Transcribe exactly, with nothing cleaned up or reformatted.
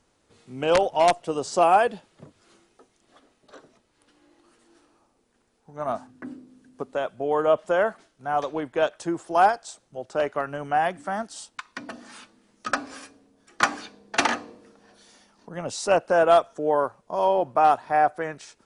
mill off to the side. We're going to put that board up there. Now that we've got two flats, we'll take our new mag fence. We're going to set that up for, oh, about half inch